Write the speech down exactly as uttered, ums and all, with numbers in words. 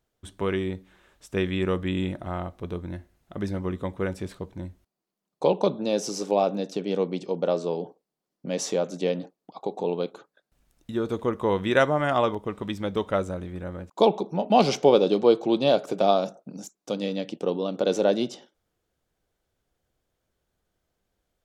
úspory z tej výroby a podobne, aby sme boli konkurencieschopní. Koľko dnes zvládnete vyrobiť obrazov? Mesiac, deň, akokoľvek? Ide o to, koľko vyrábame, alebo koľko by sme dokázali vyrábať? Koľko, m- môžeš povedať oboje kľudne, ak teda to nie je nejaký problém prezradiť.